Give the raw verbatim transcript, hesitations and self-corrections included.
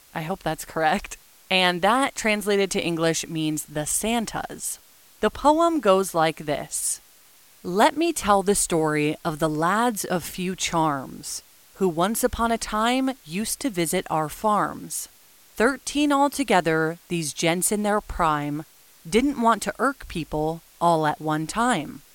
I hope that's correct. And that, translated to English, means the Santas. The poem goes like this. Let me tell the story of the lads of few charms, who once upon a time used to visit our farms. Thirteen altogether, these gents in their prime, didn't want to irk people all at one time.